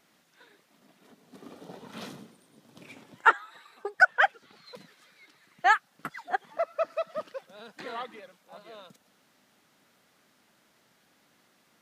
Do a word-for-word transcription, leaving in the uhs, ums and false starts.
Here, I'll get him. I'll get him.